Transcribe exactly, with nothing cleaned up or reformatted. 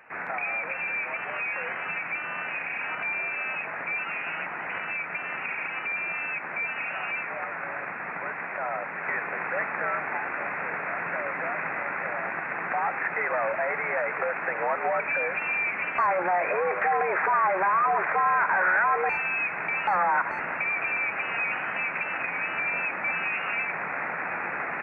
Kilo eighty-eight, listing one one two. Five, uh, easterly five, Alpha, Romeo. Uh,